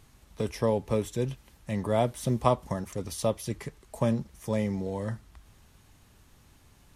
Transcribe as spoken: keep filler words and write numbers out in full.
the troll posted, and grab some popcorn for the subsequent flame war.